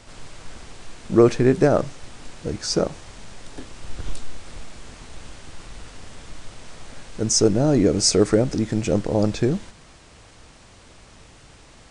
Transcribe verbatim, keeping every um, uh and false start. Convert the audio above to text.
rotate it down, like so. And so now you have a surf ramp that you can jump onto.